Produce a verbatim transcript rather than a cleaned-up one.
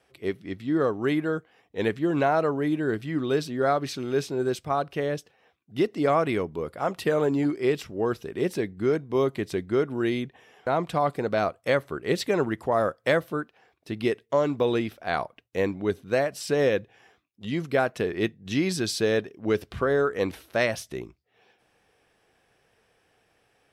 If if you're a reader, and if you're not a reader, if you listen, you're obviously listening to this podcast, get the audiobook. I'm telling you, it's worth it. It's a good book. It's a good read. I'm talking about effort. It's going to require effort to get unbelief out. And with that said, you've got to, it. Jesus said, with prayer and fasting.